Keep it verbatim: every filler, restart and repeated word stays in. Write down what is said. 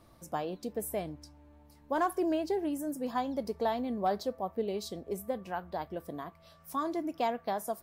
by eighty percent. One of the major reasons behind the decline in vulture population is the drug diclofenac, found in the carcass of